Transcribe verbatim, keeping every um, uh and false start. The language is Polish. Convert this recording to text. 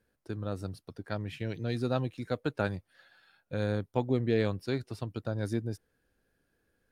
tym razem spotykamy się no i zadamy kilka pytań pogłębiających. To są pytania z jednej strony